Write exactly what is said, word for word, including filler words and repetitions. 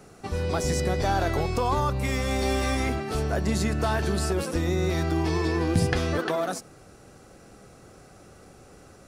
Mas se escancara com toque da digitais dos seus dedos, meu coração